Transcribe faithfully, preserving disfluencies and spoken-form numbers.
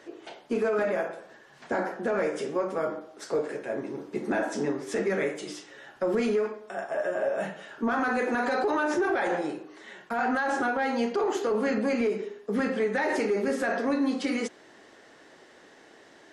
И говорят: так, давайте, вот вам сколько там минут, пятнадцать минут, собирайтесь. Вы ее... Мама говорит: на каком основании? А на основании том, что вы были, вы предатели, вы сотрудничали.